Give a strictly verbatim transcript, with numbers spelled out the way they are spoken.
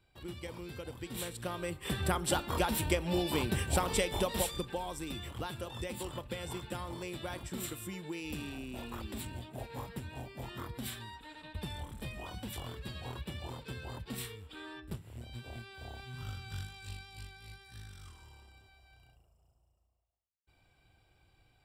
Get moving, got the big man's coming. Time's up, got to get moving. Sound checked up, up the ballsy. Light up, there goes my bands down lane, right through the freeway.